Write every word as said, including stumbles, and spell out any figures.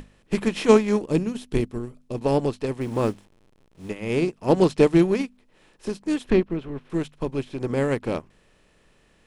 He could show you a newspaper of almost every month, nay, almost every week, since newspapers were first published in America.